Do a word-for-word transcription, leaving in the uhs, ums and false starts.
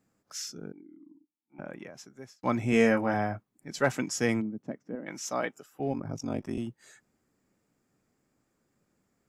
So uh, yeah, so this one here where it's referencing the text area inside the form that has an I D.